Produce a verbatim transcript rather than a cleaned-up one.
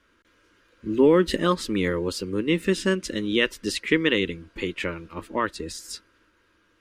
Lord Ellesmere was a munificent and yet discriminating patron of artists.